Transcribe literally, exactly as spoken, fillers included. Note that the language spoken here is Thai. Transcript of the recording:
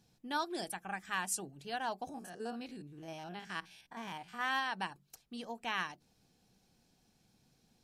นอกเหนือจากราคาสูงที่เราก็คงจะเอื้อมไม่ถึงอยู่แล้วนะคะแต่ถ้าแบบมีโอกาส